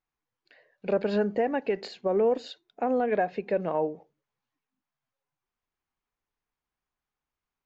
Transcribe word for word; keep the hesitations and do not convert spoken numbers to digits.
Representem aquests valors en la gràfica nou.